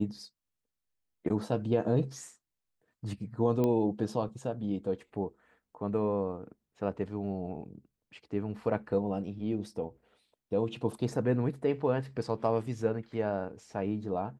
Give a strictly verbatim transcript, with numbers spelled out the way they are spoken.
Unidos, eu sabia antes de que quando o pessoal aqui sabia. Então, tipo, quando, sei lá, teve um. Acho que teve um furacão lá em Houston. Então, tipo, eu fiquei sabendo muito tempo antes que o pessoal tava avisando que ia sair de lá.